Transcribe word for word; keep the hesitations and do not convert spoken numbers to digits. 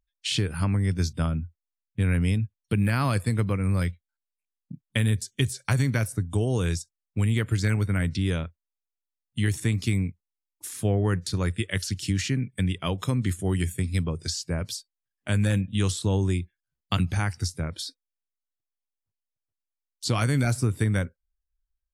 shit, how am I going to get this done? You know what I mean? But now I think about it and like, and it's, it's, I think that's the goal is when you get presented with an idea, you're thinking forward to like the execution and the outcome before you're thinking about the steps. And then you'll slowly unpack the steps. So I think that's the thing that